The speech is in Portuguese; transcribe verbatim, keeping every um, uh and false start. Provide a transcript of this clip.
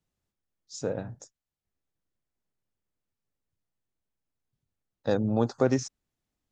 certo. É muito parecido.